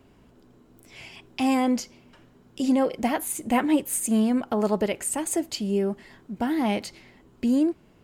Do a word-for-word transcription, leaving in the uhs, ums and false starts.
And, you know, that's that might seem a little bit excessive to you, but being